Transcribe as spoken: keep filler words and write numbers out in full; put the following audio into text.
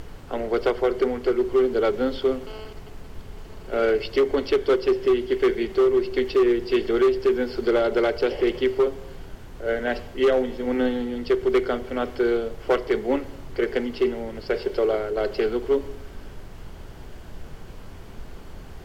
Am învățat foarte multe lucruri de la dânsul. Știu conceptul acestei echipe Viitorul, știu ce, ce își dorește dânsul de la, de la această echipă. Ei au un, un început de campionat foarte bun. Cred că nici ei nu, nu se așteptau la, la acest lucru.